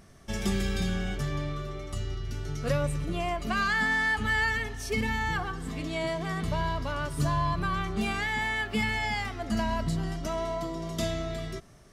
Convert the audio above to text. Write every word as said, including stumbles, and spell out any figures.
Rozgniewała ci, rozgniewała, sama nie wiem dlaczego.